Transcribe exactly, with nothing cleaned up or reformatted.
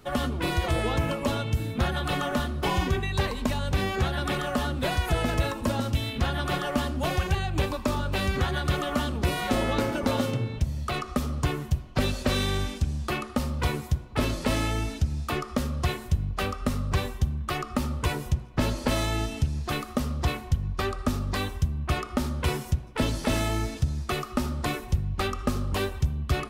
Run with your wonder run, man a man a run, oh with the light gun. Man a man a run, that's all of them done. Man a man a run, what would I make a fun? Man a man a run with your wonder run.